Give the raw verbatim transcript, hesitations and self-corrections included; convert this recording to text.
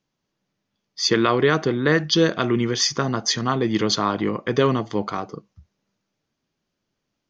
Si è laureato in legge all'Università Nazionale di Rosario ed è un avvocato.